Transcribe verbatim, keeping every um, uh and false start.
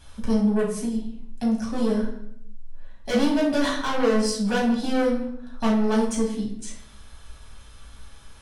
open, woodsy, and clear, and even the hours run here on lighter feet.